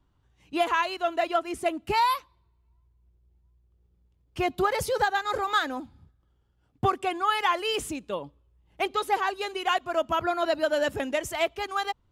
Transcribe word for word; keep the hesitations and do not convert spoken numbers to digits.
Y es ahí donde ellos dicen, ¿qué? Que tú eres ciudadano romano, porque no era lícito. Entonces alguien dirá, ay, pero Pablo no debió de defenderse. Es que no es de